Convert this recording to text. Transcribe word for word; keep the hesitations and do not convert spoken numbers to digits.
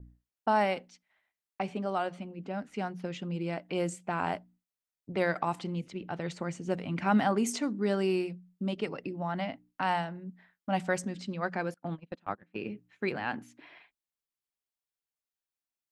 But I think a lot of the thing we don't see on social media is that there often needs to be other sources of income, at least to really make it what you want it. Um, when I first moved to New York, I was only photography, freelance.